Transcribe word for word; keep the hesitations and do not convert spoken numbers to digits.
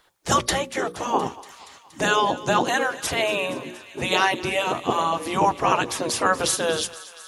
they'll take your call. They'll, they'll entertain the idea of your products and services